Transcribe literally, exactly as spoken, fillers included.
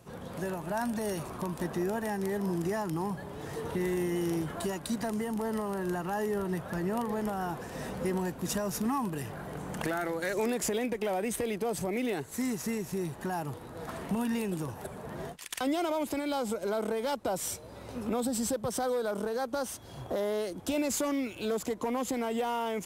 De los grandes competidores a nivel mundial, ¿no? Eh, que aquí también, bueno, en la radio en español, bueno, a, hemos escuchado su nombre. Claro, ¿es un excelente clavadista él y toda su familia? Sí, sí, sí, claro. Muy lindo. Mañana vamos a tener las, las regatas. No sé si sepas algo de las regatas. Eh, ¿Quiénes son los que conocen allá en